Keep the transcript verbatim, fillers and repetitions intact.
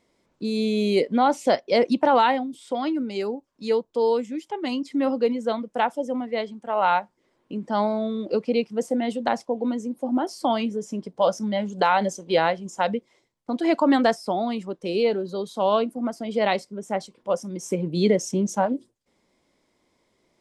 E, nossa, ir para lá é um sonho meu e eu tô justamente me organizando para fazer uma viagem para lá. Então, eu queria que você me ajudasse com algumas informações, assim, que possam me ajudar nessa viagem, sabe? Tanto recomendações, roteiros, ou só informações gerais que você acha que possam me servir, assim, sabe?